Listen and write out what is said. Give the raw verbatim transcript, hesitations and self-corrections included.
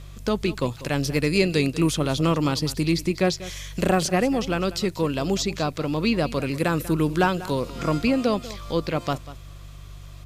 tópico, transgrediendo incluso las normas estilísticas, rasgaremos la noche con la música promovida por el Gran Zulu Blanco, rompiendo otra paz.